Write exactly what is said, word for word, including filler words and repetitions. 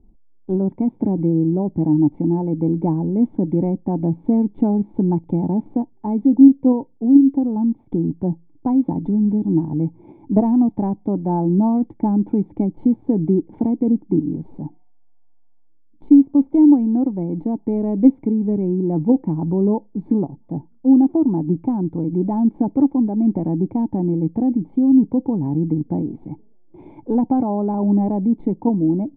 L'orchestra dell'Opera Nazionale del Galles, diretta da Sir Charles Mackerras, ha eseguito Winter Landscape, Paesaggio invernale, brano tratto dal North Country Sketches di Frederick Delius. Ci spostiamo in Norvegia per descrivere il vocabolo slot, una forma di canto e di danza profondamente radicata nelle tradizioni popolari del paese. La parola ha una radice comune